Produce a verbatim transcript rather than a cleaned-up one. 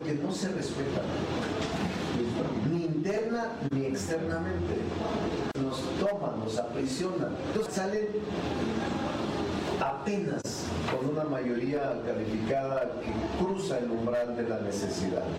que no se respetan, ni interna ni externamente. Nos toman, nos aprisionan. Entonces salen apenas con una mayoría calificada que cruza el umbral de la necesidad.